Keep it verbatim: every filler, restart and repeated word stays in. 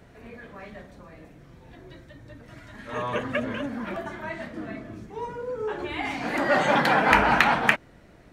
Favorite wind-up toy? Oh, okay. What's your wind-up toy? Okay.